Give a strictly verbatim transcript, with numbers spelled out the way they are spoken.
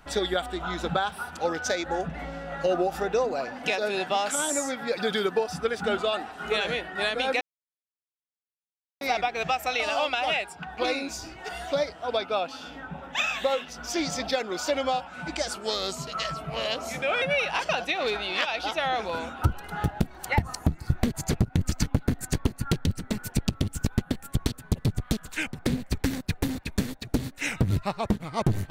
till you have to use a bath or a table or walk through a doorway. Get so through the bus. Kind of with you do the bus. The list goes on. You know what I mean? You know what I mean? Get that back of the bus, Ali, like, oh my God. head. Planes, plane. Oh my gosh. Boats, seats in general, cinema. It gets worse. It gets worse. You know what I mean? I can't deal with you. You're actually terrible. Yes. Ha ha ha ha.